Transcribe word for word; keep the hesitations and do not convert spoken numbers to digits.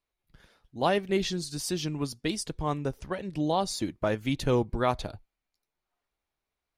Live Nation's decision was based upon the threatened lawsuit by Vito Bratta.